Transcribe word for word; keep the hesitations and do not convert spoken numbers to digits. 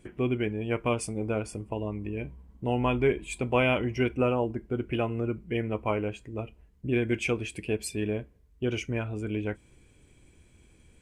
tıkladı beni, yaparsın edersin falan diye. Normalde işte bayağı ücretler aldıkları planları benimle paylaştılar. Birebir çalıştık hepsiyle. Yarışmaya hazırlayacak.